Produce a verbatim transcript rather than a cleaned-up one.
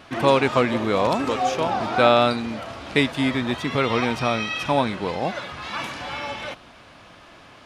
팀파울에 걸리고요. 그렇죠. 일단 케이티도 이제 팀파울에 걸리는 상황, 상황이고요.